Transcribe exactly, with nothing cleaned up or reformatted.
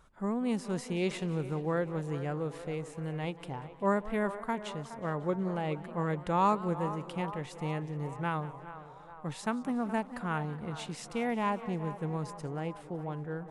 Her only association with the word was a yellow face and a nightcap, or a pair of crutches, or a wooden leg, or a dog with a decanter stand in his mouth, or something of that kind, and she stared at me with the most delightful wonder.